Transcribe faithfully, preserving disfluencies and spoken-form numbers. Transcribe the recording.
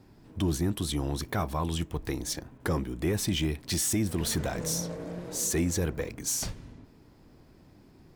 duzentos e onze cavalos de potência, câmbio D S G de seis velocidades, seis airbags.